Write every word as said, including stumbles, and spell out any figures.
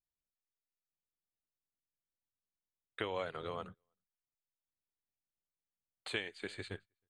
Qué bueno, qué bueno. Sí, sí, sí, sí.